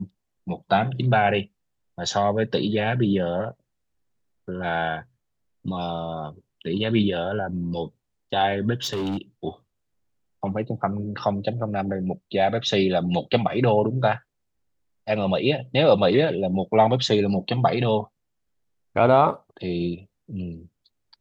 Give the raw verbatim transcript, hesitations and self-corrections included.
một tám chín ba đi, mà so với tỷ giá bây giờ là, mà tỷ giá bây giờ là một chai Pepsi, ủa, không phải không không chấm không năm đây, một chai Pepsi là một chấm bảy đô đúng không ta? Đang ở Mỹ á, nếu ở Mỹ á, là một lon Pepsi là một chấm bảy đô. Đó đó. Thì ừ.